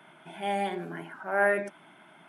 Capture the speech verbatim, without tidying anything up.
head and my heart.